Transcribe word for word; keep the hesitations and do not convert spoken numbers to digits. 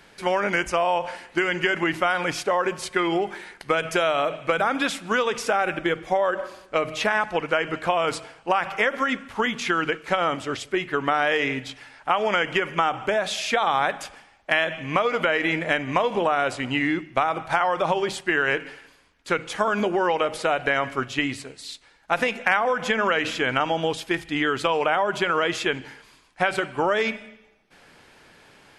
This morning, it's all doing good. We finally started school, but uh, but I'm just real excited to be a part of chapel today because, like every preacher that comes or speaker my age, I want to give my best shot at motivating and mobilizing you by the power of the Holy Spirit to turn the world upside down for Jesus. I think our generation, I'm almost fifty years old, our generation has a great